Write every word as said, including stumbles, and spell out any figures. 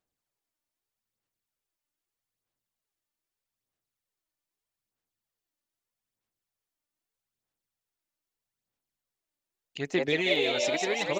كيتي بيري، بس كيتي بيري خلاص